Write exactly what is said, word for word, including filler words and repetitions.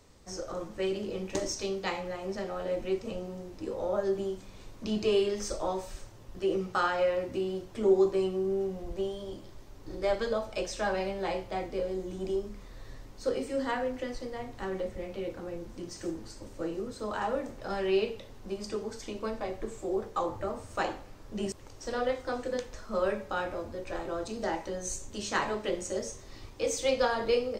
A very interesting timelines and all, everything, the all the details of the empire, the clothing, the level of extravagant life that they were leading. So if you have interest in that, I would definitely recommend these two books for, for you. So I would uh, rate these two books three point five to four out of five. These. So now let's come to the third part of the trilogy, that is The Shadow Princess. It's regarding